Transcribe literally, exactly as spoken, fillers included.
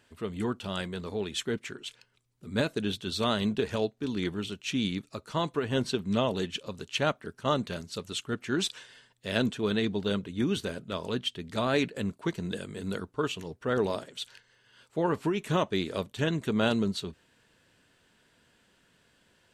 from your time in the Holy Scriptures. The method is designed to help believers achieve a comprehensive knowledge of the chapter contents of the Scriptures and to enable them to use that knowledge to guide and quicken them in their personal prayer lives. For a free copy of Ten Commandments of